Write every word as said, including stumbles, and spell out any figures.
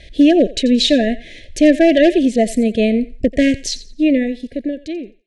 He ought, to be sure, to have read over his lesson again, but that, you know, he could not do.